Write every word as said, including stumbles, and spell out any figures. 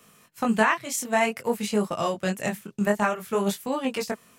Vandaag is de wijk officieel geopend en wethouder Floris Voorink is daar